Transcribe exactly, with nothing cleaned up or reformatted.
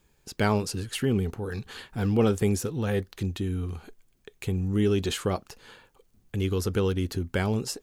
This balance is extremely important. And one of the things that lead can do can really disrupt an eagle's ability to balance